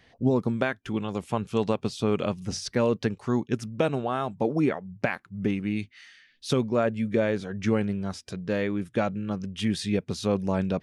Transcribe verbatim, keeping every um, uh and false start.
Welcome back to another fun-filled episode of The Skeleton Crew. It's been a while, but we are back, baby. So glad you guys are joining us today. We've got another juicy episode lined up